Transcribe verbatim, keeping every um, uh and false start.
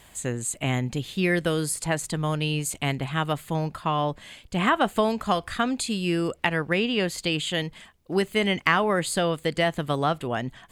And to hear those testimonies and to have a phone call, to have a phone call come to you at a radio station within an hour or so of the death of a loved one.